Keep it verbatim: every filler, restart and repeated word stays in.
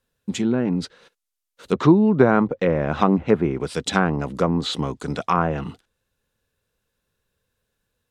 empty lanes. The cool, damp air hung heavy with the tang of gun smoke and iron.